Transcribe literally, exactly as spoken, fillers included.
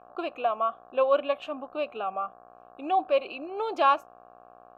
book வைக்கலாமா, இல்லை ஒரு லட்சம் புக்கு வைக்கலாமா, இன்னும் பெரு இன்னும் ஜாஸ்தி